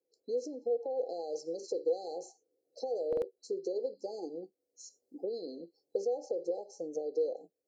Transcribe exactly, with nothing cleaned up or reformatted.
Using purple as Mister Glass color to David Dunn's green is also Jackson's idea.